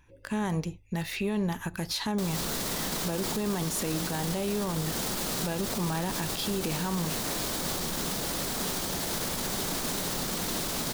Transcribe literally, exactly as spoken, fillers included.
kandi na Fiona akakihamya barikwemanyisa Uganda yoona barikumara akiire hamwe.